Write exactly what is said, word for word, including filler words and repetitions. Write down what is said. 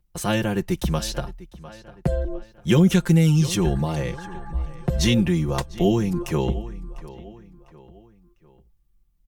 支えられてきました。よんひゃくねん以上前、人類は望遠鏡